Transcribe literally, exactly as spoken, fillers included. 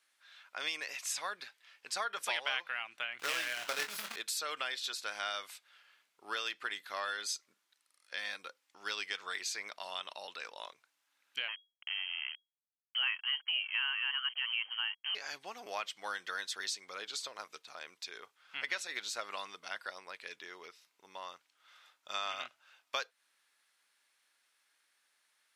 I mean, it's hard. It's hard to it's follow. It's like a background thing, really. Yeah, yeah. But it's it's so nice just to have really pretty cars and really good racing on all day long. Yeah. Yeah, I want to watch more endurance racing, but I just don't have the time to. Mm-hmm. I guess I could just have it on in the background like I do with Le Mans. Uh, mm-hmm. But